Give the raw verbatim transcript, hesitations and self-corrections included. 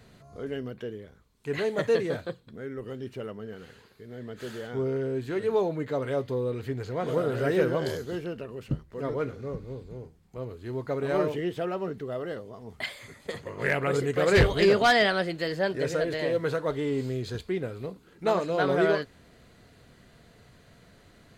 Hoy no hay materia. ¿Que no hay materia? Es lo que han dicho a la mañana, que no hay materia. Pues yo llevo muy cabreado todo el fin de semana. Bueno, desde ayer, vamos. Eso es otra cosa. No, bueno, no, no, no. Vamos, llevo cabreado. Bueno, si hablamos de tu cabreo, vamos. Pues voy a hablar pues, de mi pues cabreo. Pues, igual era más interesante. Ya sabes fíjate. Que yo me saco aquí mis espinas, ¿no? No, vamos, no, vamos lo digo...